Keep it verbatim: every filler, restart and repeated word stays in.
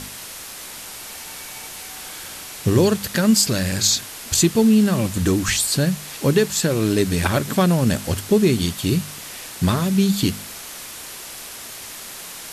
Lord kancléř připomínal v doušce, odepřel-li by Harquanone odpověděti, má býti